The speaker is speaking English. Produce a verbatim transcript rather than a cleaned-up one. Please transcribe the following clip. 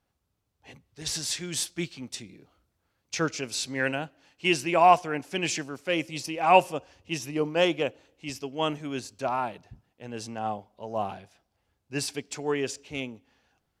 And this is who's speaking to you, Church of Smyrna. He is the author and finisher of your faith. He's the Alpha. He's the Omega. He's the one who has died and is now alive. This victorious King